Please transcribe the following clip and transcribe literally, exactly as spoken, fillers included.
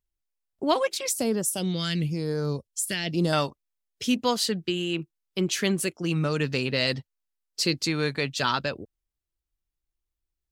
What would you say to someone who said, you know, people should be intrinsically motivated to do a good job at work?